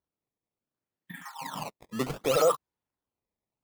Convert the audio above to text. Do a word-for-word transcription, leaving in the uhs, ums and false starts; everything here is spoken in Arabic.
اديك اختيارات.